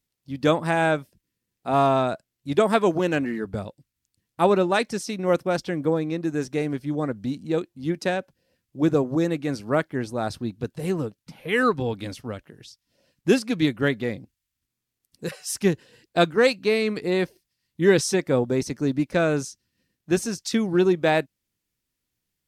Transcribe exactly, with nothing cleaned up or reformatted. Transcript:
You don't have uh, you don't have a win under your belt. I would have liked to see Northwestern going into this game, if you want to beat U T E P, with a win against Rutgers last week, but they looked terrible against Rutgers. This could be a great game. This could, a great game if you're a sicko, basically, because this is two really bad